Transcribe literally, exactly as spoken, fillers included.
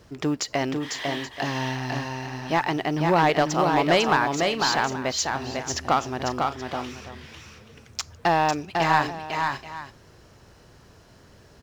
doet en, doet en, uh, uh, ja, en, en ja, hoe hij en, dat en allemaal hij meemaakt, allemaal meemaakt samen met, samen met, met Carmen dan. Carmen dan. Um, ja, ja, ja.